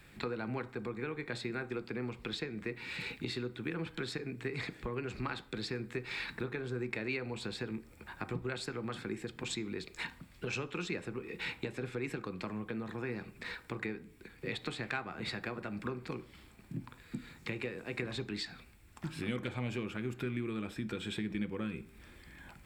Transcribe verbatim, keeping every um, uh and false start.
de la muerte, porque creo que casi nadie lo tenemos presente, y si lo tuviéramos presente, por lo menos más presente, creo que nos dedicaríamos a ser, a procurar ser lo más felices posibles nosotros y hacer, y hacer feliz el contorno que nos rodea, porque esto se acaba, y se acaba tan pronto que hay que, hay que darse prisa. Señor Casamayor, saque usted el libro de las citas, ese que tiene por ahí.